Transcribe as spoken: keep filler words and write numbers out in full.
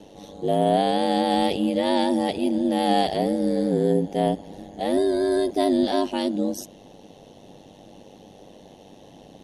لا إله إلا أنت أنت الأحد